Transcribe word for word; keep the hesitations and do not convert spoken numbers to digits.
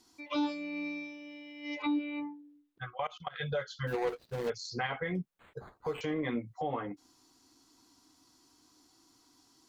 And watch my index finger, what it's doing. It's snapping, it's pushing and pulling.